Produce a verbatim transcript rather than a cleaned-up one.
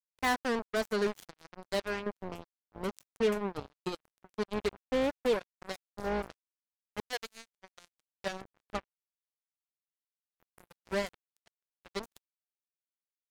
Catherine's resolution of endeavoring to meet Miss Tilney is continued at full force the next morning, and having actually shown the dread of provincial